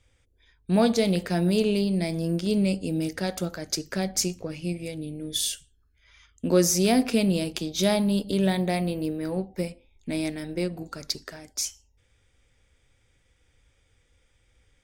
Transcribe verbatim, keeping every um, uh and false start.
Moja ni kamili na nyingine imekatwa katikati, kwa hivyo ni nusu. Ngozi yake ni ya kijani ila ndani ni meupe na yana mbegu katikati.